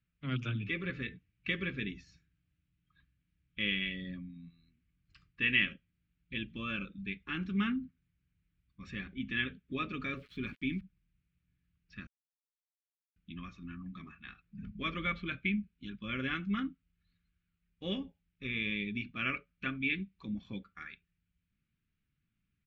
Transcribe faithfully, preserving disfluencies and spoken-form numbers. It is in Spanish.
A ver, dale. ¿Qué, prefer ¿Qué preferís? Eh, ¿Tener el poder de Ant-Man? O sea, y tener cuatro cápsulas P I M. O sea, y no vas a tener nunca más nada. Cuatro cápsulas P I M y el poder de Ant-Man. O eh, disparar tan bien como Hawkeye.